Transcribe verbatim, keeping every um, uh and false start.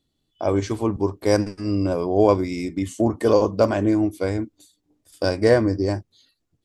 او يشوفوا البركان وهو بي- بيفور كده قدام عينيهم، فاهم؟ فجامد يعني.